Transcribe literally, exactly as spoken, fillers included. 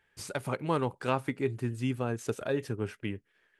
Es ist einfach immer noch grafikintensiver als das ältere Spiel.